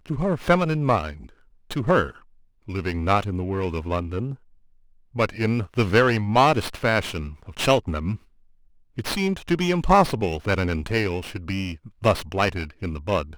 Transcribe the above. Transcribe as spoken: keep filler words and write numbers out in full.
To her feminine mind, to her, living not in the world of London, but in the very modest fashion of Cheltenham, it seemed to be impossible that an entail should be thus blighted in the bud.